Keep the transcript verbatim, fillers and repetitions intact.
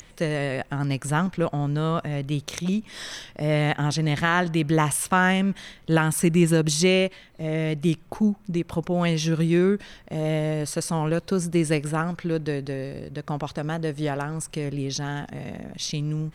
Euh, en exemple, là, on a euh, des cris, euh, en général des blasphèmes, lancer des objets, euh, des coups, des propos injurieux. Euh, ce sont là tous des exemples là, de, de, de comportements de violence que les gens euh, chez nous